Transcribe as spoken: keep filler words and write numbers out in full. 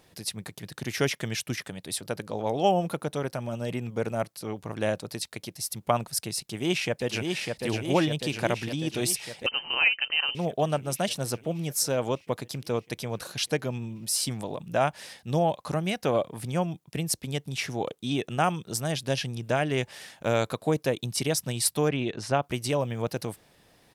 этими какими-то крючочками, штучками. То есть вот эта головоломка, которой там Анна Ирина Бернард управляет, вот эти какие-то стимпанковские всякие вещи, опять же, вещи, опять треугольники, вещи, корабли, вещи, то есть... Вещи, ну, он однозначно запомнится вот по каким-то вот таким вот хэштегам, символам, да, но кроме этого в нем, в принципе, нет ничего. И нам, знаешь, даже не дали э, какой-то интересной истории за пределами вот этого